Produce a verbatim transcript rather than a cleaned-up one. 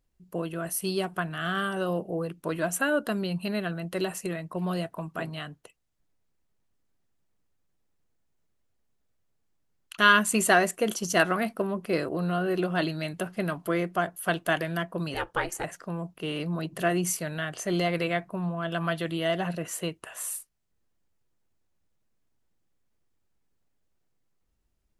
pollo así apanado o el pollo asado también generalmente la sirven como de acompañante. Ah, sí, sabes que el chicharrón es como que uno de los alimentos que no puede pa- faltar en la comida paisa, es como que muy tradicional, se le agrega como a la mayoría de las recetas.